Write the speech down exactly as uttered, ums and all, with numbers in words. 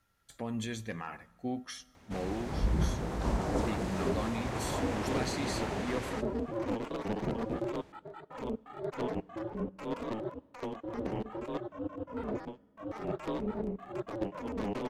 Esponges de mar, cucs, mol·luscs, dictnotònids, crustacis i ofidis.